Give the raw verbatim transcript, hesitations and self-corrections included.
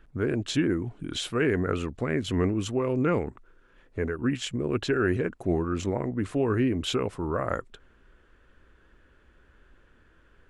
Then, too, his fame as a plainsman was well known, and it reached military headquarters long before he himself arrived.